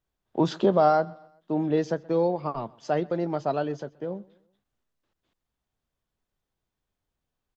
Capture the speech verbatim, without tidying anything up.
उसके बाद तुम ले सकते हो, हाँ, शाही पनीर मसाला ले सकते हो।